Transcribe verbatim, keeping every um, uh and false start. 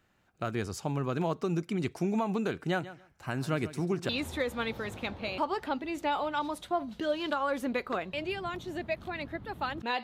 라디오에서 선물 받으면 어떤 느낌인지 궁금한 분들 그냥 단순하게 두 글자. He used to raise money for his campaign. Public companies now own almost twelve billion dollars in Bitcoin. India launches a Bitcoin and crypto fund.